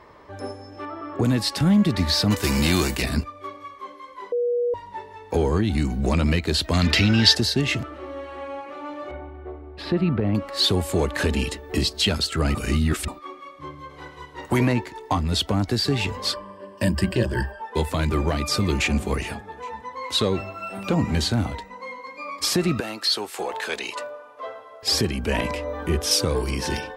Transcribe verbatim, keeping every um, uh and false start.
When it's time to do something new again, or you want to make a spontaneous decision, Citibank Sofort Kredit is just right where you're from. We make on-the-spot decisions, and together we'll find the right solution for you. So don't miss out. Citibank Sofort Kredit. Citibank. It's so easy.